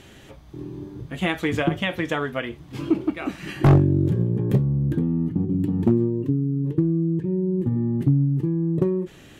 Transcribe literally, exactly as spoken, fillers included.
I can't please I can't please everybody. Go.